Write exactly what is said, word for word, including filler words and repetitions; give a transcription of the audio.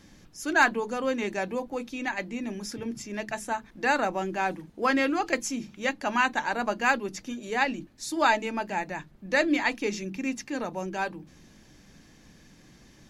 suna dogaro ne ga dokoki na addinin musulunci na ƙasa don rabon gado. Wane lokaci ya kamata a raba gado cikin iyali, su wane magada, don me ake jinkiri cikin rabon gado?